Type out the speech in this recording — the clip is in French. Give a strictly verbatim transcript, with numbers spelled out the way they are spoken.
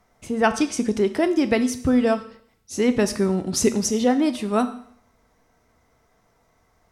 Ces articles, c'est que t'avais quand même des balises spoilers. C'est parce qu'on on sait, on sait jamais, tu vois.